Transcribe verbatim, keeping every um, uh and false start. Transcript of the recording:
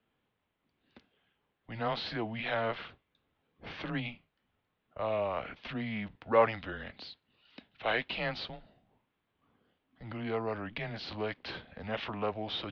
we now see that we have three uh, three routing variants. If I hit cancel and go to the router again and select an effort level such